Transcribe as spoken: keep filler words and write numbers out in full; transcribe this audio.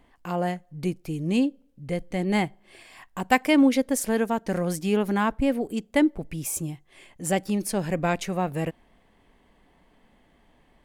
ale dytiny, jdete ne. A také můžete sledovat rozdíl v nápěvu i tempu písně, zatímco Hrbáčova ver